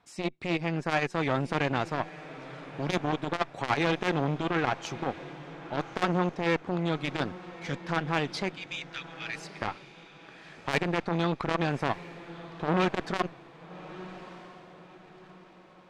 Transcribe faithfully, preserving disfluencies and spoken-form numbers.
씨피 행사에서 연설에 나서 우리 모두가 과열된 온도를 낮추고 어떤 형태의 폭력이든 규탄할 책임이 있다고 말했습니다. 바이든 대통령은 그러면서 도널드 트럼프